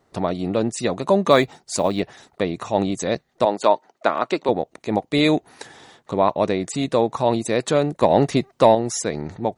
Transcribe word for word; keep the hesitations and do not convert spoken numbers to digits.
同埋言論自由嘅工具，所以被抗議者當作打擊嘅目標。佢話：我哋知道抗議者將港鐵當成目